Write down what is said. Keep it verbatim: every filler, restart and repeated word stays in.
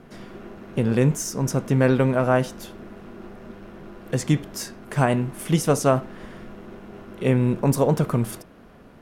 In Linz, uns hat die Meldung erreicht, es gibt kein Fließwasser in unserer Unterkunft.